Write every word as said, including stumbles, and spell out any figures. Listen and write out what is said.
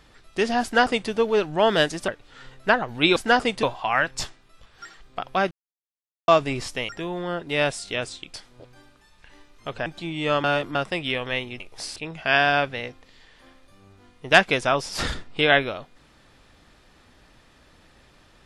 This has nothing to do with romance. It's not a real. It's nothing to heart. But why do all these things? Do one? Yes, yes. You. Okay. Thank you, um, uh, thank you, man. You can have it. In that case, I'll. Here I go.